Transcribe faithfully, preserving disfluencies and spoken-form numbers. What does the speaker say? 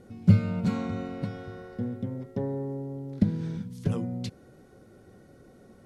Float.